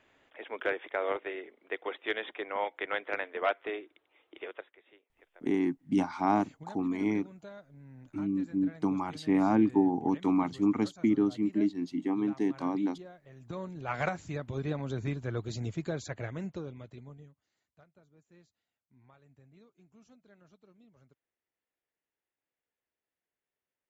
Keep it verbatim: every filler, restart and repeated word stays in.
es muy clarificador de, de cuestiones que no que no entran en debate y de otras que sí. Eh, viajar, comer, mm, tomarse algo o tomarse un respiro simple y sencillamente de todas las... El don, la gracia, podríamos decir, de lo que significa el sacramento del matrimonio, tantas veces malentendido, incluso entre nosotros mismos. Entre...